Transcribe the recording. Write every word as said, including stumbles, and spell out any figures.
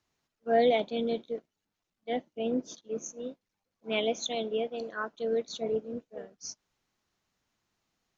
Weil attended the French Lycée in Alexandria, then afterwards studied in France.